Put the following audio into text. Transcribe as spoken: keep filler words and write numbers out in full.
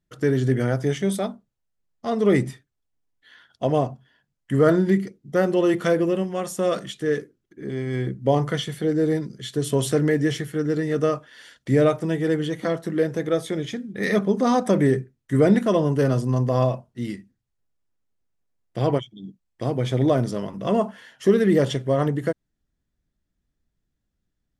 kırk derecede bir hayat yaşıyorsan Android. Ama güvenlikten dolayı kaygıların varsa işte e, banka şifrelerin, işte sosyal medya şifrelerin ya da diğer aklına gelebilecek her türlü entegrasyon için e, Apple daha tabii güvenlik alanında en azından daha iyi. Daha başarılı. Daha başarılı aynı zamanda. Ama şöyle de bir gerçek var. Hani birkaç